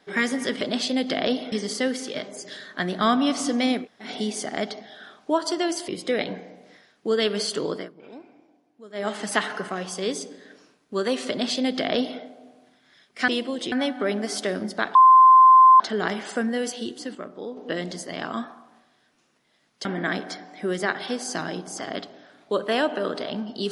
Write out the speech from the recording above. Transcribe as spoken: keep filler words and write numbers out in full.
In the presence of Nishinadei, his associates, and the army of Samaria, he said, "What are those fools doing? Will they restore their wall? Will they offer sacrifices? Will they finish in a day? Can feeble Jews, can they bring the stones back to life from those heaps of rubble, burned as they are?" The Ammonite, who was at his side, said, "What they are building, even